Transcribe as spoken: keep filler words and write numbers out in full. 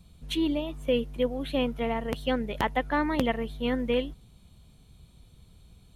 Chile se distribuye entre la región de Atacama y la región del